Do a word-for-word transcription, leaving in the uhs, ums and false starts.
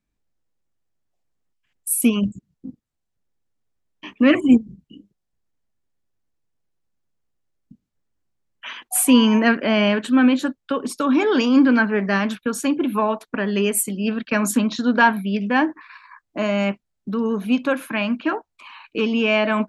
Sim, não existe. Sim, né, eh, ultimamente eu tô estou relendo, na verdade, porque eu sempre volto para ler esse livro, que é Um Sentido da Vida, eh, do Viktor Frankl. Ele era um